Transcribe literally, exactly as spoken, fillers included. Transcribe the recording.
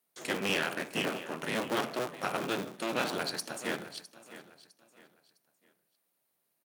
que unía Retiro con Río Cuarto, parando en todas las estaciones.